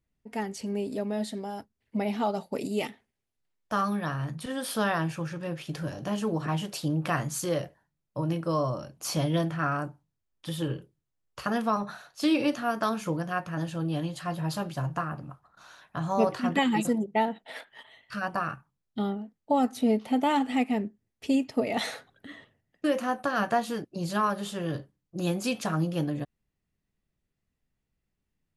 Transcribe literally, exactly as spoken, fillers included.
感情里有没有什么美好的回忆啊？当然，就是虽然说是被劈腿了，但是我还是挺感谢我那个前任他，就是他那方，其实因为他当时我跟他谈的时候年龄差距还算比较大的嘛，然有后他就是他大还是有你大？他大，嗯，我去，他大他还敢劈腿啊？对他大，但是你知道，就是年纪长一点的人。